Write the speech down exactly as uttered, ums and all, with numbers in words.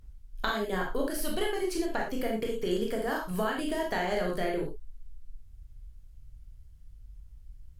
ఆయన ఒక శుభ్రపరిచిన పత్తి కంటే తేలికగా వాడిగా తయారవుతాడు.